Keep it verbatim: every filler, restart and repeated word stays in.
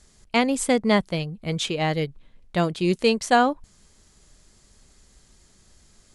Annie said nothing, and she added, "Don't you think so?"